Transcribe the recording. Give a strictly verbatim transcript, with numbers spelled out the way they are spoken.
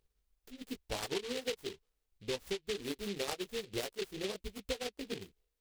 তুমি কি পাগল হয়ে গেছো? দর্শকদের রেটিং না দেখে গেছে সিনেমার টিকিটটা কাটতে তুমি?